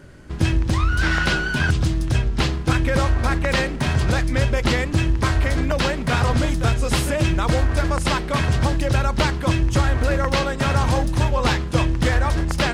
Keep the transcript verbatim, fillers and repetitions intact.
Pack it up, pack it in, let me begin. I came to win, battle me, that's a sin. I won't ever slack up, punk, you better back up. Try and play the role and you're the whole crew will act up. Get up, stand